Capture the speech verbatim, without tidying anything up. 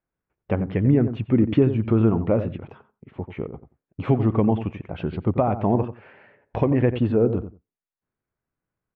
qui a, qui a mis un petit peu les pièces du puzzle en place et dit il faut que, il faut que je commence tout de suite. Là, je ne peux pas attendre. Premier épisode,